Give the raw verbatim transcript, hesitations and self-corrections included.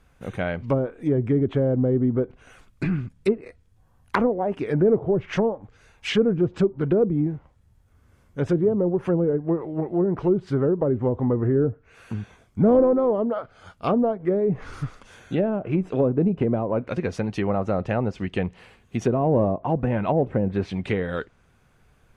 Okay. But, yeah, Giga Chad maybe. But it, I don't like it. And then, of course, Trump should have just took the W and said, yeah, man, we're friendly. We're, we're, we're inclusive. Everybody's welcome over here. Mm-hmm. No, no, no, I'm not I'm not gay. Yeah, he's well, then he came out, I think I sent it to you when I was out of town this weekend. He said, I'll, uh, I'll ban all transition care.